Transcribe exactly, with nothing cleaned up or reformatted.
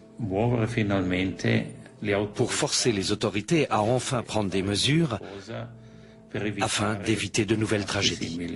pour forcer les autorités à enfin prendre des mesures afin d'éviter de nouvelles tragédies.